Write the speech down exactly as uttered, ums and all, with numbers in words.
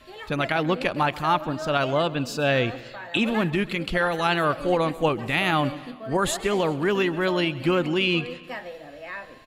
And like I look at my conference that I love and say, even when Duke and Carolina are quote unquote down, we're still a really, really good league.